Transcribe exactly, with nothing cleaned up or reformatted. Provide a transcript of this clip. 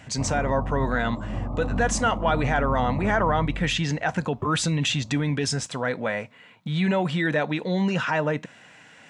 inside of our program, but that's not why we had her on. We had her on because she's an ethical person and she's doing business the right way. You know here that we only highlight